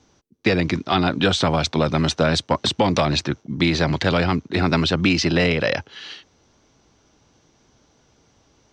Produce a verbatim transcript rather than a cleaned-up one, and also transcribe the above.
tietenkin aina jossain vaiheessa tulee tämmöistä spontaanisti biisejä, mutta heillä on ihan, ihan tämmöisiä biisileirejä.